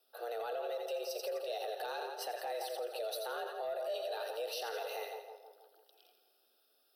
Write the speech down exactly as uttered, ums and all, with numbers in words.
होने वालों में तीन सिक्योरिटी एहलकार, सरकारी स्कूल के उस्ताद और एक राहगीर शामिल हैं।